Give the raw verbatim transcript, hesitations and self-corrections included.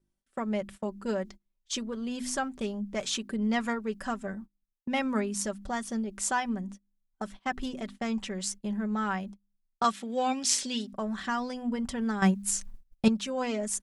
from it for good, she would leave something that she could never recover, memories of pleasant excitement, of happy adventures in her mind, of warm sleep on howling winter nights, and joyous